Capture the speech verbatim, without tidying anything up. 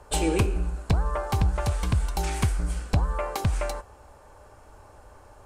chili.